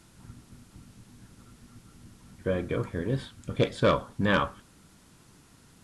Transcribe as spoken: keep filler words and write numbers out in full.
Drag go, here it is. Okay, so now